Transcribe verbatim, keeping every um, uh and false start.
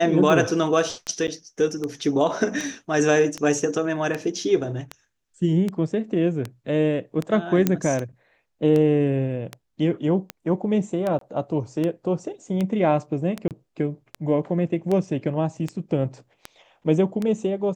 embora tu não goste tanto, tanto do futebol, mas vai, vai ser a tua memória afetiva, né? Sim, com certeza. É, outra Ai, coisa, mas... cara, é, eu, eu, eu comecei a, a torcer, torcer sim, entre aspas, né? Que eu, que eu, igual eu comentei com você, que eu não assisto tanto. Mas eu comecei a gostar